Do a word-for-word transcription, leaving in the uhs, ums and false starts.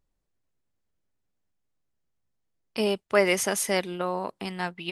Eh, puedes hacerlo en avión